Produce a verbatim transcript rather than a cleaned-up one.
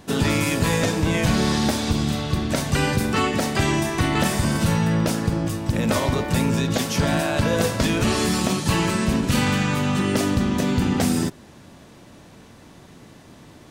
Believe in you and all the things that you try to do.